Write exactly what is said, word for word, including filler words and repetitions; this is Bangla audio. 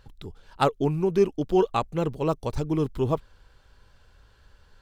আর অন্যদের ওপর আপনার বলা কথাগুলোর প্রভাব